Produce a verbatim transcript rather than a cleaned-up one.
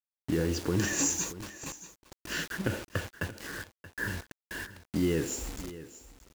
Yeah, it's pointless. Yes, yes.